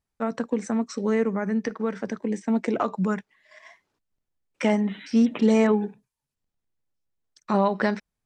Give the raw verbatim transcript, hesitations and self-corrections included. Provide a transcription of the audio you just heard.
تقعد تاكل سمك صغير وبعدين تكبر فتاكل السمك الأكبر. كان في كلاو. اه وكان